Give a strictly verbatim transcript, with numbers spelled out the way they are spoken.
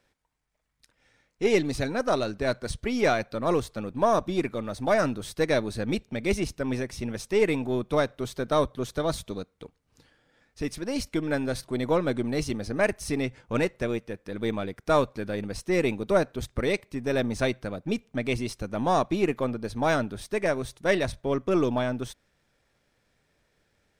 Eelmisel nädalal teatas PRIA, et on alustanud maapiirkonnas majandustegevuse mitmekesistamiseks investeeringu toetuste taotluste vastuvõttu. seitsmeteistkümnendast kuni kolmekümne esimese märtsini on ettevõtjatel võimalik taotleda investeeringu toetust projektidele, mis aitavad mitmekesistada maapiirkondades majandustegevust väljaspool põllumajandust.